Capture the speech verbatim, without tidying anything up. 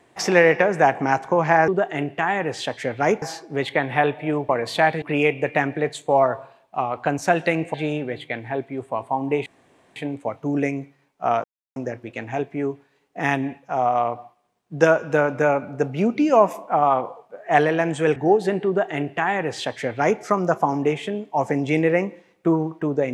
accelerators that Mathco has to the entire structure, right? Which can help you for a strategy, create the templates for uh, consulting, for which can help you for foundation, for tooling, uh, that we can help you. And uh, the, the, the, the beauty of uh, L L Ms will goes into the entire structure, right from the foundation of engineering to, to the